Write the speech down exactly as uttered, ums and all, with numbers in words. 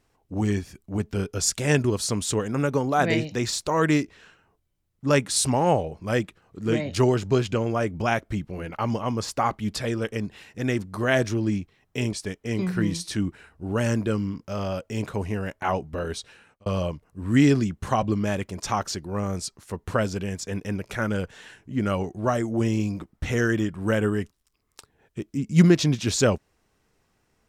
with with the, a scandal of some sort. And I'm not gonna lie, right. they they started like small, like like right. George Bush don't like black people, and I'm I'm gonna stop you, Taylor, and and they've gradually instant increase mm-hmm. to random uh, incoherent outbursts, um, really problematic and toxic runs for presidents, and and the kind of you know right wing parroted rhetoric. You mentioned it yourself.